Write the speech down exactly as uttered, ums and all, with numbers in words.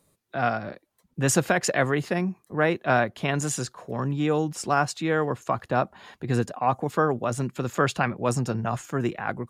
uh, this affects everything, right? Uh, Kansas's corn yields last year were fucked up because its aquifer wasn't, for the first time, it wasn't enough for the agri-